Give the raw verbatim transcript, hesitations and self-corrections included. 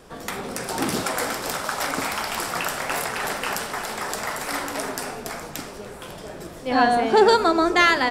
你好，呵呵萌萌哒来。